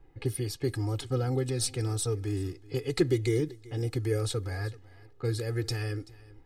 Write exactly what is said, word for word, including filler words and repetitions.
Like if you speak multiple languages, it can also be, it, it could be good and it could be also bad, because every time